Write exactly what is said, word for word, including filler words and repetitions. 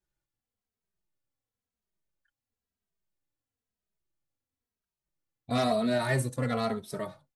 اه انا عايز اتفرج على عربي بصراحه.